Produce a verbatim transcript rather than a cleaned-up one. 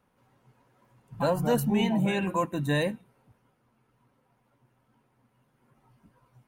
Does this mean he'll go to jail?